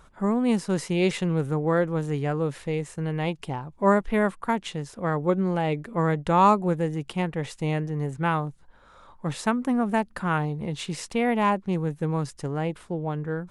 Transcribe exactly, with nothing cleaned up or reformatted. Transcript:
Her only association with the word was a yellow face and a nightcap, or a pair of crutches, or a wooden leg, or a dog with a decanter stand in his mouth, or something of that kind, and she stared at me with the most delightful wonder.